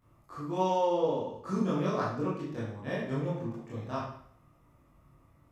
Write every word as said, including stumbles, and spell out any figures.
그거 그 명령을 안 들었기 때문에 명령 불복종이다.